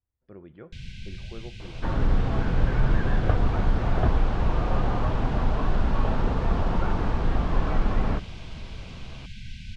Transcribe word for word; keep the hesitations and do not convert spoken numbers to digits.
proveyó el juego